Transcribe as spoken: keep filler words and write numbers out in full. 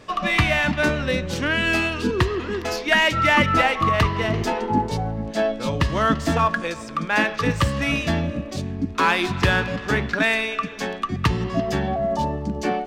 Be heavenly truths, yeah, yeah, yeah, yeah, yeah. The works of His Majesty I done proclaim.